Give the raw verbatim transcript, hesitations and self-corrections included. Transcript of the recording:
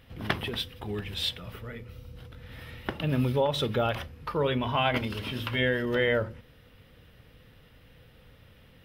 Just gorgeous stuff, right? And then we've also got curly mahogany, which is very rare.